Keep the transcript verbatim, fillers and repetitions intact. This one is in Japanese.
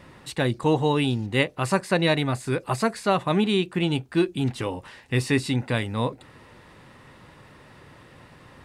歯科医広報委員で浅草にあります浅草ファミリークリニック院長、精神科医の